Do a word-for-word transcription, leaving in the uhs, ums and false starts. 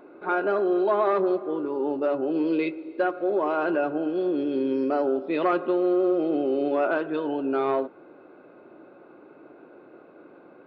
حَنَ اللَّهُ قُلُوبَهُمْ لِلتَّقْوَى لَهُم مَّغْفِرَةٌ وَأَجْرٌ عَظِيمٌ